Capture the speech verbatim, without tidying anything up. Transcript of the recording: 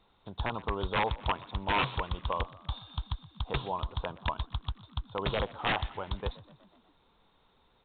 can turn up a resolve point to mark when they both hit one at the same point. So we get a crash when this